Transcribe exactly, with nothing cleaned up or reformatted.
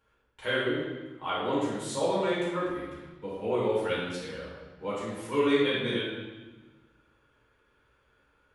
Toad, I want you solemnly to repeat, before your friends here, what you fully admitted